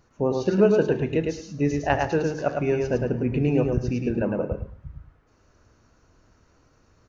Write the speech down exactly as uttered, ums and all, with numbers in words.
For silver certificates, this asterisk appears at the beginning of the serial number.